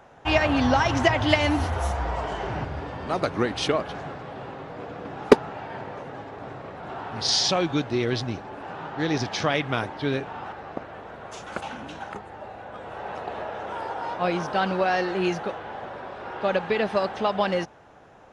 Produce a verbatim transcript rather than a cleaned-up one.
Yeah, he likes that length. Another great shot. He's so good there, isn't he? Really is a trademark through that. Oh, he's done well. He's got, got a bit of a club on his